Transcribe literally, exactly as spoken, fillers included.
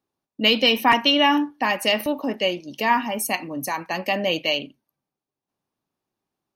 你哋快啲啦!大姐夫佢哋而家喺石門站等緊你哋